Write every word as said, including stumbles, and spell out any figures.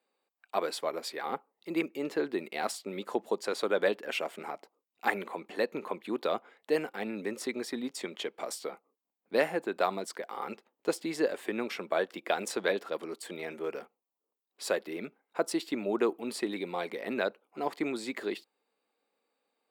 Aber es war das Jahr, in dem Intel den ersten Mikroprozessor der Welt erschaffen hat. Einen kompletten Computer, der in einen winzigen Siliziumchip passte. Wer hätte damals geahnt, dass diese Erfindung schon bald die ganze Welt revolutionieren würde? Seitdem hat sich die Mode unzählige Mal geändert und auch die Musikrichtung